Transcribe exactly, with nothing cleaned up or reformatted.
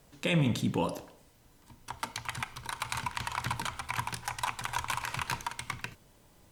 gaming keyboard.